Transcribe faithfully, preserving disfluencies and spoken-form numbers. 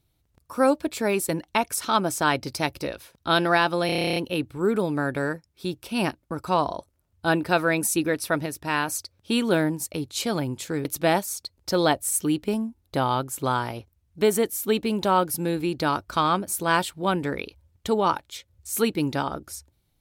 Crowe portrays an ex-homicide detective, unraveling a brutal murder he can't recall. Uncovering secrets from his past, he learns a chilling truth. It's best to let sleeping dogs lie. Visit sleeping dogs movie dot com slash Wondery to watch Sleeping Dogs,